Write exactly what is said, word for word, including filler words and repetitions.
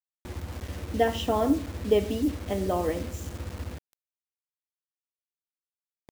Dashawn, Debi, and Lawrence.